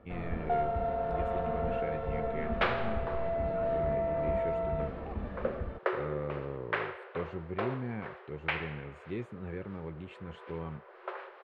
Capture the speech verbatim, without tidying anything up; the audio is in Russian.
И если не помешает некое или еще что-нибудь. Э, В то же время, в то же время здесь, наверное, логично, что